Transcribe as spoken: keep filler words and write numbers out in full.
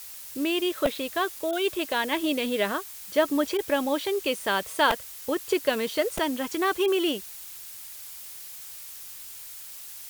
मेरी खुशी का कोई ठिकाना ही नहीं रहा जब मुझे प्रमोशन के साथ साथ उच्च कमीशन संरचना भी मिली।